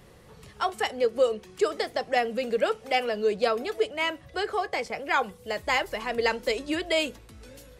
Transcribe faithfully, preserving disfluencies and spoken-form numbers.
Ông Phạm Nhật Vượng, chủ tịch tập đoàn Vingroup đang là người giàu nhất Việt Nam với khối tài sản ròng là tám phẩy hai mươi lăm tỷ u ét đê.